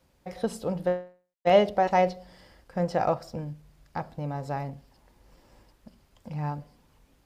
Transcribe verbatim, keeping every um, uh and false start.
Christ und Welt bei Zeit könnte auch so ein Abnehmer sein. Ja.